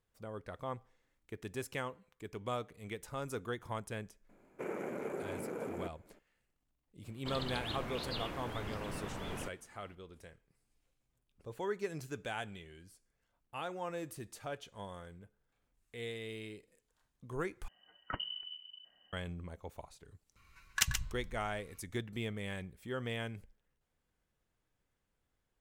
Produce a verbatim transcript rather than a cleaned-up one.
network dot com. Get the discount, get the bug, and get tons of great content as well. You can email me at how to build a tent dot com. Find me on all social media sites, How to Build a Tent. Before we get into the bad news, I wanted to touch on a great friend, Michael Foster. Great guy. It's a good to be a man. If you're a man,